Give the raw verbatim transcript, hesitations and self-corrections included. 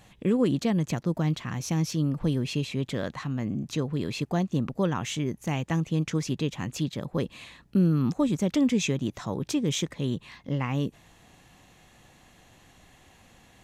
如果以这样的角度观察，相信会有些学者他们就会有些观点。不过老师在当天出席这场记者会，嗯，或许在政治学里头，这个是可以来